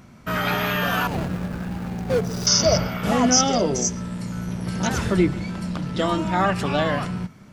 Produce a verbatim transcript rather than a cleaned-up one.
Shit, oh no! That's pretty darn powerful there.